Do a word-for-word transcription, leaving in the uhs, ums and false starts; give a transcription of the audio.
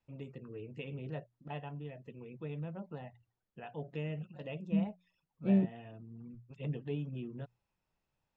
em đi tình nguyện thì em nghĩ là ba năm đi làm tình nguyện của em nó rất là là ok, rất là đáng giá. Và Ừ. ừm, em được đi nhiều nơi,